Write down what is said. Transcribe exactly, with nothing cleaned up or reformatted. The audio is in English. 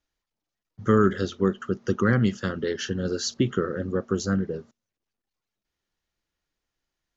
Bird has worked with the Grammy Foundation as a speaker and representative.